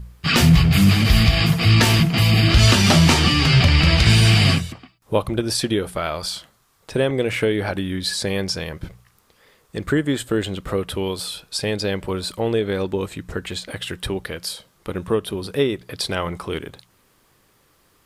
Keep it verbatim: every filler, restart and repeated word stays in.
Welcome to the Studio Files. Today I'm going to show you how to use SansAmp. In previous versions of Pro Tools, SansAmp was only available if you purchased extra toolkits, but in Pro Tools eight it's now included.